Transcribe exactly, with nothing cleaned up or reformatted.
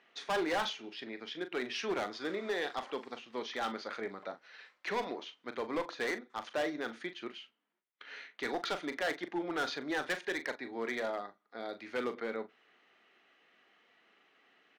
ασφάλειά σου συνήθως είναι το insurance, δεν είναι αυτό που θα σου δώσει άμεσα χρήματα. Κι όμως με το blockchain αυτά έγιναν features και εγώ ξαφνικά εκεί που ήμουνα σε μια δεύτερη κατηγορία uh, developer